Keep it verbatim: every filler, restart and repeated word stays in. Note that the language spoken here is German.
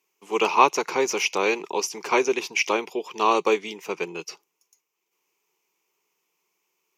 wurde harter Kaiserstein aus dem Kaiserlichen Steinbruch nahe bei Wien verwendet.